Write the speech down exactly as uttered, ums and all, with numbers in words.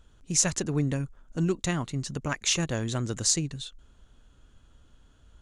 He sat at the window and looked out into the black shadows under the cedars.